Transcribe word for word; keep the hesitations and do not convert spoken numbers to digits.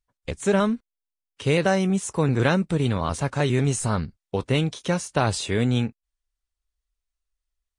閲覧？境内ミスコングランプリの浅香由美さん、お天気キャスター就任。